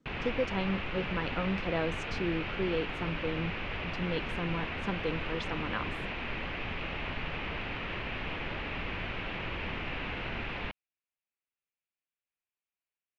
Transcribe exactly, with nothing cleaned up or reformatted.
take the time with my own kiddos to create something, to make someone something for someone else.